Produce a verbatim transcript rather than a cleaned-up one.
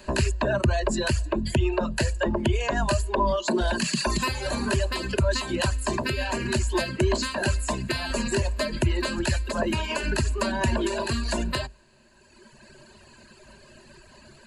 Сгорать от любви, но это невозможно. Нету строчки от тебя, ни словечко от тебя. Не поверил я твоим признаниям.